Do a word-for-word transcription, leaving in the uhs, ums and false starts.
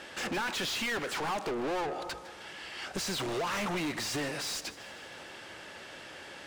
Not just here, but throughout the world. This is why we exist.